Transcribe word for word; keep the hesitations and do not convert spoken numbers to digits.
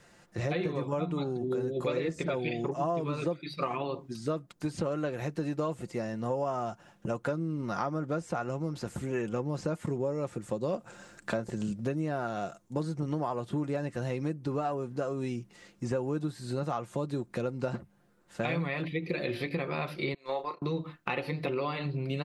الحتة دي ايوه فاهمك، برضو كانت وبدات كويسة، تبقى في حروب، واه بدات بالظبط. في صراعات. بالظبط كنت لسه اقول لك الحتة دي ضافت، يعني ان هو لو كان عمل بس على اللي هم مسافرين، اللي هم سافروا بره في الفضاء، كانت الدنيا باظت منهم على طول، يعني كان هيمدوا بقى ويبدأوا ي- يزودوا سيزونات على الفاضي والكلام ده. ايوه، فاهم. ما هي الفكره الفكره بقى في ايه، ان هو برضه عارف انت اللي هو إن دي